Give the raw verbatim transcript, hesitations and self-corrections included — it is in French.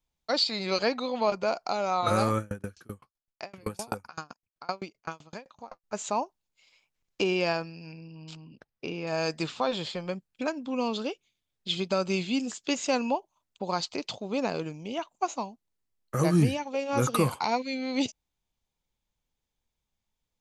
Moi, je suis une vraie gourmande, hein. Alors là, Ah ouais, d'accord. euh, Je vois moi, ça. un- ah oui, un vrai croissant. Et, euh, et euh, des fois, je fais même plein de boulangeries. Je vais dans des villes spécialement pour acheter, trouver la- le meilleur croissant, Ah la oui, meilleure viennoiserie. d'accord. Ah oui, oui, oui.